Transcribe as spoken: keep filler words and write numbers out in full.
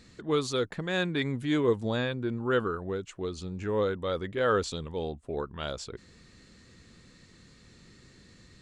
It was a commanding view of land and river, which was enjoyed by the garrison of Old Fort Massac.